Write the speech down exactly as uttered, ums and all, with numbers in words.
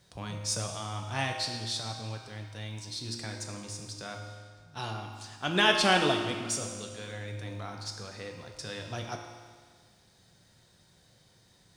point. So um, I actually was shopping with her and things, and she was kind of telling me some stuff. Um, I'm not trying to like make myself look good or anything, but I'll just go ahead and like tell you. Like I,